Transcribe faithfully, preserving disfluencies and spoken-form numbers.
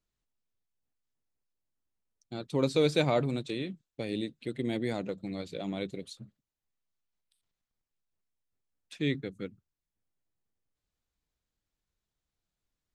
हाँ, थोड़ा सा वैसे हार्ड होना चाहिए पहेली, क्योंकि मैं भी हार्ड रखूंगा वैसे हमारी तरफ से। ठीक है फिर।